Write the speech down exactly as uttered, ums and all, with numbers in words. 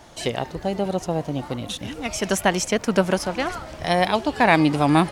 A tutaj do Wrocławia to niekoniecznie. Jak się dostaliście tu do Wrocławia? E, autokarami dwoma.